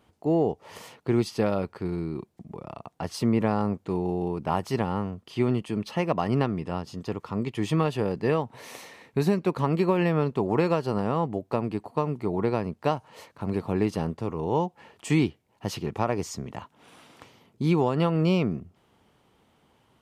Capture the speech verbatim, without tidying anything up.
고 그리고 진짜 그 뭐야 아침이랑 또 낮이랑 기온이 좀 차이가 많이 납니다. 진짜로 감기 조심하셔야 돼요. 요새는 또 감기 걸리면 또 오래 가잖아요. 목 감기, 코 감기 오래 가니까 감기 걸리지 않도록 주의하시길 바라겠습니다. 이원영님,